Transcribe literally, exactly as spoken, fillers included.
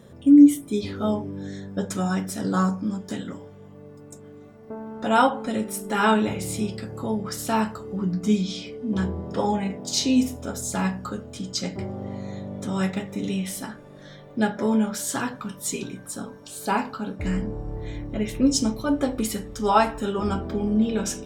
in iz stihov v tvojo celotno telo. Prav predstavljaj si, kako vsak vdih napolni čisto vsak kotiček tvojega telesa, napolni vsako celico, vsak organ, resnično kot da bi se tvoje telo napolnilo s